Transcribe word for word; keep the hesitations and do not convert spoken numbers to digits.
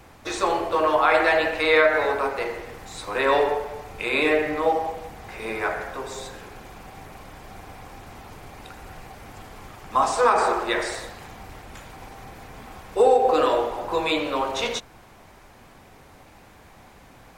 子孫との間に契約を立て、それを永遠の契約とする。ますます増やす。多くの国民の父